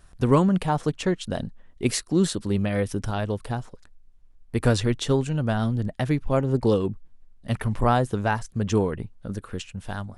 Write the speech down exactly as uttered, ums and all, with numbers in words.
The Roman Catholic Church, then, exclusively merits the title of Catholic, because her children abound in every part of the globe and comprise the vast majority of the Christian family.